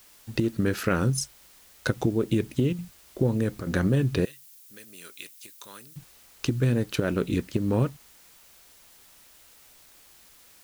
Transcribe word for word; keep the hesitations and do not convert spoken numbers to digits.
madit me France ka kubo itgi kwonge Pagamente me miyo itgi kony ki bene cwalo itgi mot